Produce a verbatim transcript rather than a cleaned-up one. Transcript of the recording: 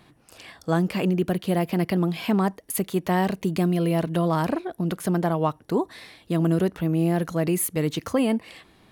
Langkah ini diperkirakan akan menghemat sekitar tiga miliar dolar untuk sementara waktu, yang menurut Premier Gladys Berejiklian